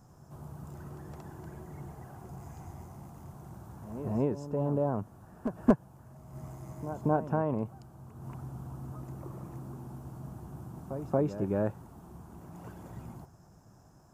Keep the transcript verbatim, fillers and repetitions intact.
I need to stand down. Not it's not tiny. tiny. Feisty, Feisty guy. guy.